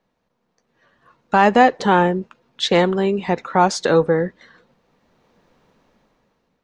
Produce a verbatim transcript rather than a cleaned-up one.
By that time Chamling had crossed over